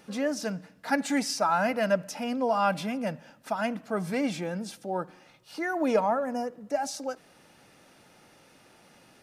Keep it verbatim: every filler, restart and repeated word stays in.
and countryside and obtain lodging and find provisions, for here we are in a desolate